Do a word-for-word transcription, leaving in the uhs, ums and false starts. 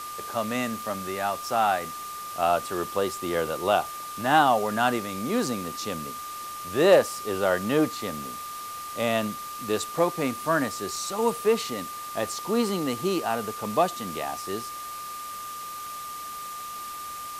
to come in from the outside uh, to replace the air that left. Now we're not even using the chimney. This is our new chimney. And this propane furnace is so efficient at squeezing the heat out of the combustion gases